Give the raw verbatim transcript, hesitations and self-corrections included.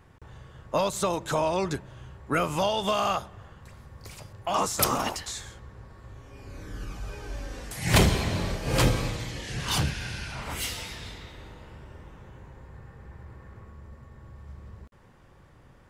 Also called Revolver Ocelot.